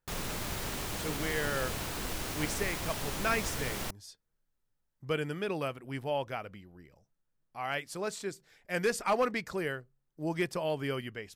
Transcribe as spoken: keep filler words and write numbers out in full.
to where we say a couple of nice things, but in the middle of it, we've all got to be real. All right, so let's just – and this, I want to be clear. We'll get to all the O U baseball.